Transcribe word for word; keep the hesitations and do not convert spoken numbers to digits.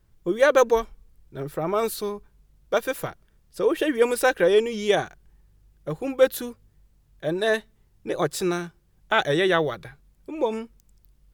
owia bɛbɔ na mframa nso bɛfefa. Sɛ wohwɛ wiem sakraeɛ no yie a, ahum betu ɛnɛ ne ɔkyena a ɛyɛ yawada. Mmom